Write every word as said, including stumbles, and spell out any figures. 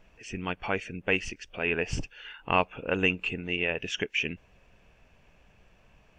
It's in my Python Basics playlist. I'll put a link in the uh, description.